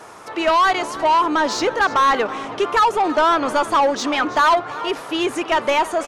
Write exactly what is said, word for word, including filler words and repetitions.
Piores formas de trabalho que causam danos à saúde mental e física dessas